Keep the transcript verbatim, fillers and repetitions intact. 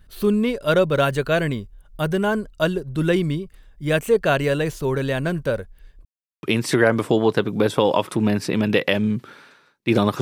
सुन्नी अरब राजकारणी अदनान अल दुलैमी याचे कार्यालय सोडल्यानंतर. Instagram bijvoorbeeld heb ik best wel af en toe mensen in mijn D M die dan